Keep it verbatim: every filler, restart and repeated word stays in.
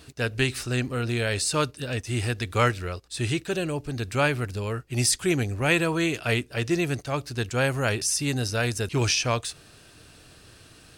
that big flame earlier, I saw that he hit the guardrail. So he couldn't open the driver door, and he's screaming. Right away, I, I didn't even talk to the driver. I see in his eyes that he was shocked.